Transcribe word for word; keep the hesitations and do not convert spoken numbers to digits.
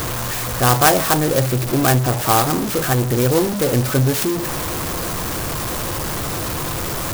Dabei handelt es sich um ein Verfahren zur Kalibrierung der intrinsischen